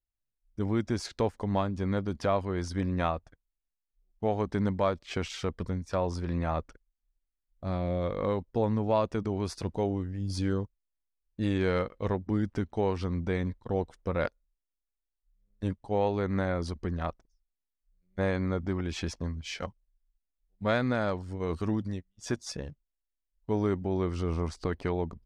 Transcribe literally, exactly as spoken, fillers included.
дивитись, хто в команді не дотягує, звільняти. Кого ти не бачиш потенціал, звільняти. Е, планувати довгострокову візію і робити кожен день крок вперед. Ніколи не зупинятися, не, не дивлячись ні на що. У мене в грудні місяці, коли були вже жорстокі локдауни,